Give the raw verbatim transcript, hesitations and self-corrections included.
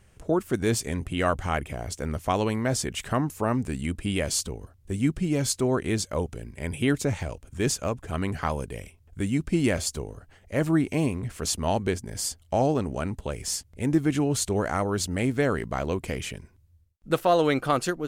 Support for this N P R podcast and the following message come from the U P S Store. The U P S Store is open and here to help this upcoming holiday. The U P S Store, everything for small business, all in one place. Individual store hours may vary by location. The following concert was